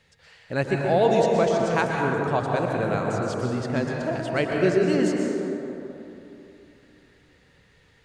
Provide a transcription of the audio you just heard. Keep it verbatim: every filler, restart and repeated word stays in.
And I think all these questions have to go into the cost-benefit analysis for these kinds of tests, right? Because it is